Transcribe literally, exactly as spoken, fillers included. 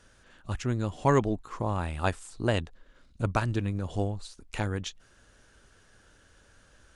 Uttering a horrible cry, I fled, abandoning the horse, the carriage,